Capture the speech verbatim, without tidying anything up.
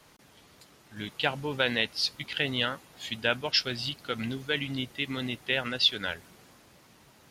Le karbovanets ukrainien fut d'abord choisi comme nouvelle unité monétaire nationale.